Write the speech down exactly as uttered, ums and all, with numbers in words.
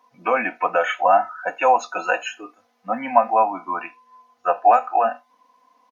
Долли подошла, хотела сказать что-то, но не могла выговорить, заплакала